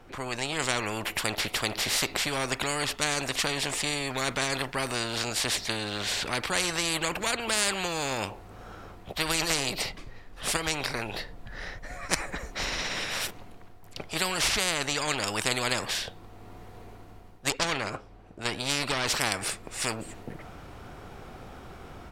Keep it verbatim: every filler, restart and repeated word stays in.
In the year of our Lord twenty twenty-six, you are the glorious band, the chosen few, my band of brothers and sisters. I pray thee, not one man more do we need from England. You don't want to share the honour with anyone else. The honour that you guys have for